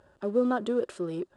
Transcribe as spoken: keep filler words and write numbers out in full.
I will not do it, Philippe.